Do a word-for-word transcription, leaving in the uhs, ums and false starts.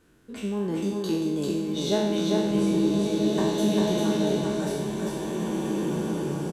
Le document n'indique qu'il n'est jamais, jamais activé.